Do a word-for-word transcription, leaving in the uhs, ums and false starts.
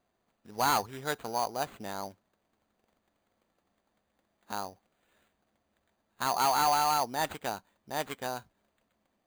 Wow, he hurts a lot less now. Ow. Ow, ow, ow, ow, ow, Magicka! Magicka!